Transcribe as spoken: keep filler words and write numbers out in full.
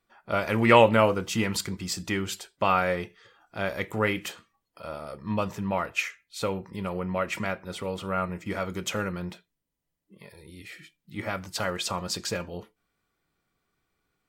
Uh, and we all know that G Ms can be seduced by a, a great uh, month in March. So, you know, when March Madness rolls around, if you have a good tournament, you you have the Tyrus Thomas example.